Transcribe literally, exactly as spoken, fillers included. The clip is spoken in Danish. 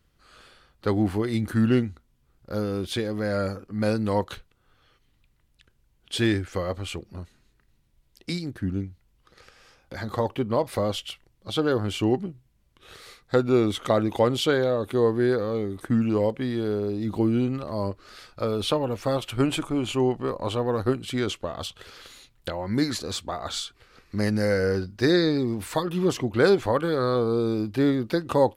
der kunne få en kylling øh, til at være mad nok til fyrre personer. En kylling. Han kogte den op først, og så lavede han suppe. Han havde skrællet grøntsager og gjorde ved at kylede op i, øh, i gryden, og øh, så var der først hønsekødsuppe, og så var der høns i asparges. Der var mest asparges. Men øh, det, folk de var sgu glade for det, og det, den kogte